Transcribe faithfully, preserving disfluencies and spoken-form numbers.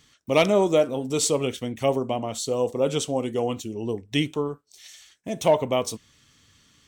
But I know that this subject's been covered by myself, but I just wanted to go into it a little deeper and talk about some